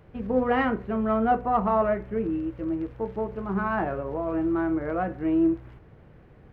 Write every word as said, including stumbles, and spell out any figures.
He bore Ansem run up a holler tree to me, put both of my high, the wall in my mirror I dream.